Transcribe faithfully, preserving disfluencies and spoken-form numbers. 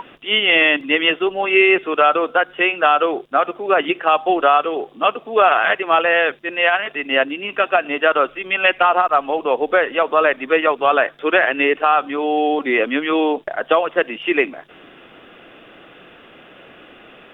ပြီးရင်နေမြေစိုးမိုးရေးဆိုတာတို့တတ်ချင်းတာတို့နောက်တစ်ခုကရိခါပို့တာတို့နောက်တစ်ခုကအဲ့ဒီမှာလဲတင်နေရတဲ့တင်နေရနီးနီးကပ်ကပ်နေကြတော့စီမင်းလဲတားထားတာမဟုတ်တော့ဟိုဘက်ရောက်သွားလိုက်ဒီဘက်ရောက်သွားလိုက်ဆိုတဲ့အနေအထားမျိုးတွေအမျိုးမျိုးအကြောင်းအချက်တွေရှိလိမ့်မယ်